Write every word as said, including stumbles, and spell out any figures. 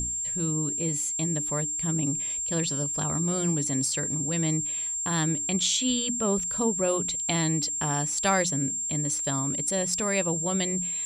who is in the forthcoming Killers of the Flower Moon, was in Certain Women. Um, and she both co-wrote and uh, stars in, in this film. It's a story of a woman